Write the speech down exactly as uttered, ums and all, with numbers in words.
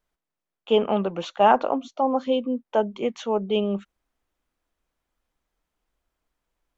Kin ûnder beskate omstannichheden ta dit soart dingen